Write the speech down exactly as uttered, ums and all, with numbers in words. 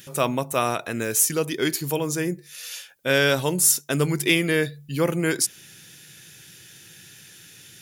Matta, Matta en uh, Sila die uitgevallen zijn. Uh, Hans. En dan moet één uh, Jorne...